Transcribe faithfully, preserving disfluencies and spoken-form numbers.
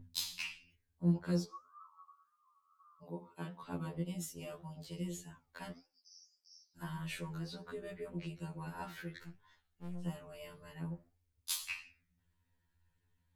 Omukazi ngu arikuha babirensi ya Bungyereza kandi aha nshonga z'okwiba eby'obugiiga bwa Africa n'enzarwa yaamaraho.